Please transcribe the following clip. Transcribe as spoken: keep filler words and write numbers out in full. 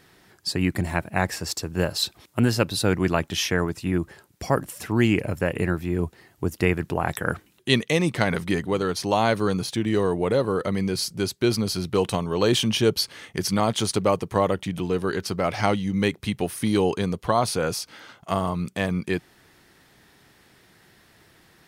so you can have access to this. On this episode, we'd like to share with you part three of that interview with David Blacker. In any kind of gig, whether it's live or in the studio or whatever, I mean, this this business is built on relationships. It's not just about the product you deliver. It's about how you make people feel in the process. Um, and it